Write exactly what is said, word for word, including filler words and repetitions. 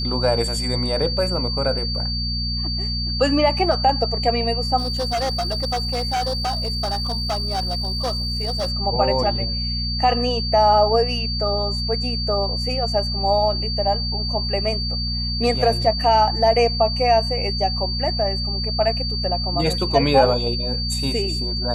lugares así de mi arepa es la mejor arepa? Pues mira que no tanto, porque a mí me gusta mucho esa arepa. Lo que pasa es que esa arepa es para acompañarla con cosas, ¿sí? O sea, es como para echarle Oye, carnita, huevitos, pollito, ¿sí? O sea, es como literal un complemento. Mientras ya. que acá la arepa que hace es ya completa, es como que para que tú te la comas Y es tu así tal comida, cual. vaya, ya. Sí, sí, sí, Sí, es la,